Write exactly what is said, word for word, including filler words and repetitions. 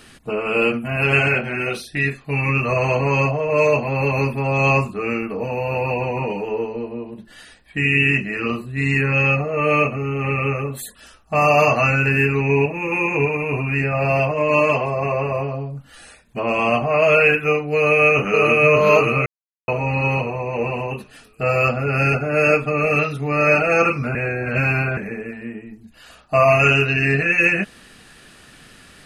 The merciful love of the Lord fills the earth. Alleluia. By the word of the Lord the heavens were made. Alleluia.